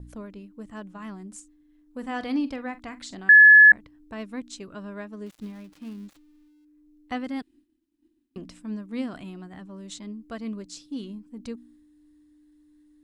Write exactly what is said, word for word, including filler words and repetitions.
authority without violence, without any direct action on our part, by virtue of a revolutionary change, evidently distinct from the real aim of the evolution, but in which he, the Duke,